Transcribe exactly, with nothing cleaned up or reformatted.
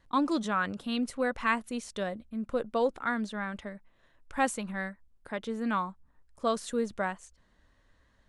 Uncle John came to where Patsy stood and put both arms around her, pressing her, crutches and all, close to his breast.